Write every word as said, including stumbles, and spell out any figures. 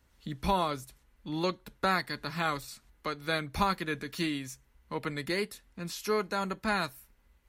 He paused, looked back at the house, but then pocketed the keys, opened the gate, and strode down the path.